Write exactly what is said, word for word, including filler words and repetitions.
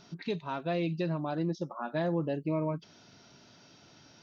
के भागा, एक जन हमारे में से भागा है, वो डर के मारे वहां